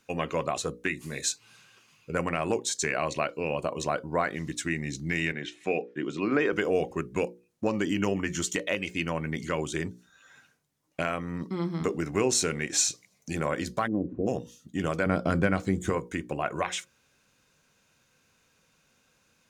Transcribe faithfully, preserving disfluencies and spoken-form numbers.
oh my God, that's a big miss. And then when I looked at it, I was like, oh, that was like right in between his knee and his foot. It was a little bit awkward, but one that you normally just get anything on and it goes in. Um, mm-hmm. But with Wilson, it's, you know, he's bang on form. You know, then I, and then I think of people like Rashford.